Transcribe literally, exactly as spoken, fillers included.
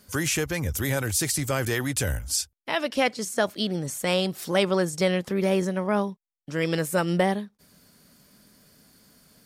Free shipping and three sixty-five day returns. Ever catch yourself eating the same flavorless dinner three days in a row? Dreaming of something better?